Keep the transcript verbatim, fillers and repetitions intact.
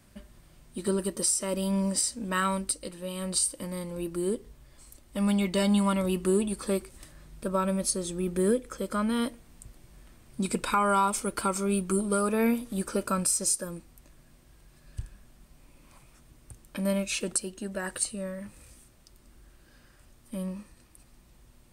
you can look at the settings, mount, advanced, and then reboot. And when you're done, you want to reboot, you click the bottom, it says reboot, click on that. You could power off recovery bootloader, you click on system. And then it should take you back to your thing.